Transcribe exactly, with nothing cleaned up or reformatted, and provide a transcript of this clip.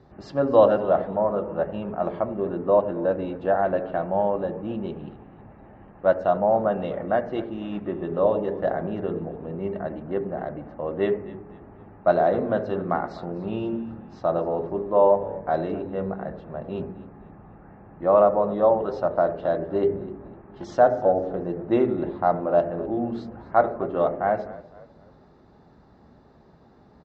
بسم الله الرحمن الرحیم. الحمد لله الذي جعل کمال دینه و تمام نعمته به ولایت امیر المؤمنین علی بن ابی طالب و الائمة المعصومین صلوات الله علیهم اجمعین. یاربان یار سفر کرده که صد غافل دل همراه اوست هر کجا هست